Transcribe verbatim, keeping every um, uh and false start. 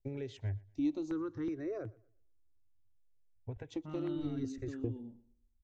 English में। तो ये तो जरूरत है ही ना यार, वो तो चेक करेंगे इस चीज को।